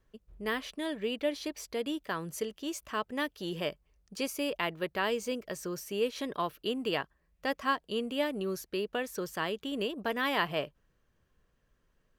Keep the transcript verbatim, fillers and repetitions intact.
National readership study council की स्थापना की है, जिसे एडवर्टाइजिंग एसोसिएशन ऑफ़ इंडिया तथा इंडिया न्यूज़पेपर सोसाइटी ने बनाया है।